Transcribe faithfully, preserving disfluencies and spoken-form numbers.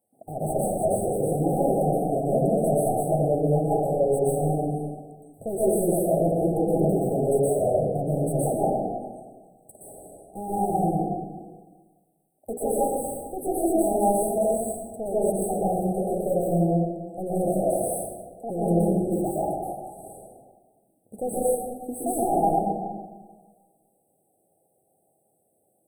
Because